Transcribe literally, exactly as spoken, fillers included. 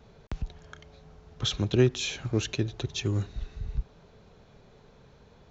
посмотреть русские детективы